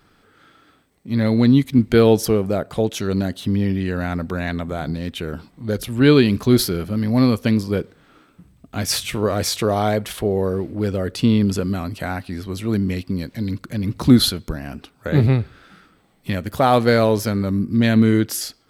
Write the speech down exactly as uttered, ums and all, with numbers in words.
You know, when you can build sort of that culture and that community around a brand of that nature, that's really inclusive. I mean, one of the things that I, stri- I strived for with our teams at Mountain Khakis was really making it an, an inclusive brand, right? Mm-hmm. You know, the Cloudveils and the Mammuts